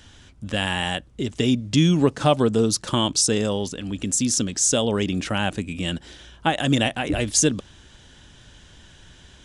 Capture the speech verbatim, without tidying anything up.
that if they do recover those comp sales and we can see some accelerating traffic again, I, I mean, I, I, I've said